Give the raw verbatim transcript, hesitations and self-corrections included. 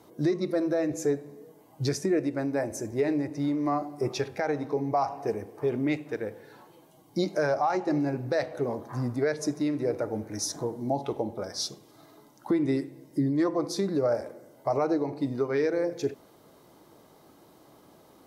Le dipendenze, gestire le dipendenze di N-Team e cercare di combattere per mettere i, uh, item nel backlog di diversi team diventa complesso, molto complesso. Quindi il mio consiglio è: parlate con chi di dovere,